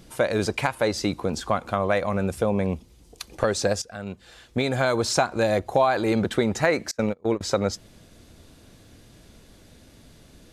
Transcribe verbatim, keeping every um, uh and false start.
There was a cafe sequence quite kind of late on in the filming process, and me and her were sat there quietly in between takes, and all of a sudden